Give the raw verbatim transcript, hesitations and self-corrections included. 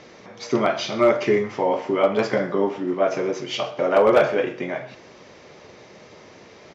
It's too much. I'm not queuing for food. I'm just gonna go with Yuba Taylor's with Shorter. Like whatever I feel like eating, like